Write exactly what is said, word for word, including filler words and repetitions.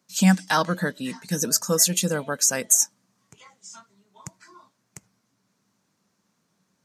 Camp Albuquerque because it was closer to their work sites.